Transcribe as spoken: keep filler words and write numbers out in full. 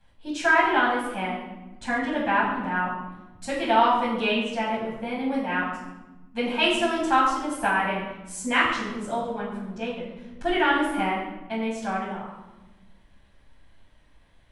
He tried it on his head, turned it about and about, took it off and gazed at it within and without, then hastily tossed it aside and, snatching his old one from David, put it on his head, and they started off.